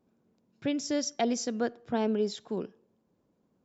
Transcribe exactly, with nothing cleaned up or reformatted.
Princess Elizabeth Primary School